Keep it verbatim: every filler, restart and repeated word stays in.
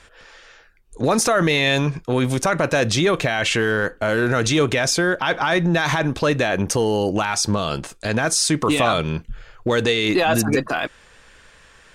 One Star Man, we've, we've talked about that. Geocacher, or no, GeoGuessr. I I not, hadn't played that until last month, and that's super yeah. fun. Where they, yeah, that's the, a good time.